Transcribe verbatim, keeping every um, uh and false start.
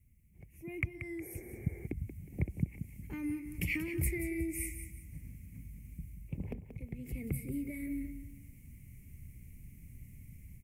fridges, um, counters, if you can see them.